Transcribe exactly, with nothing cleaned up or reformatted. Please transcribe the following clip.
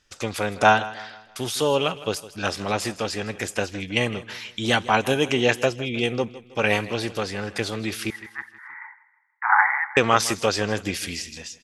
que enfrentar tú sola, pues, las malas situaciones que estás viviendo. Y aparte de que ya estás viviendo, por ejemplo, situaciones que son difíciles, más situaciones difíciles.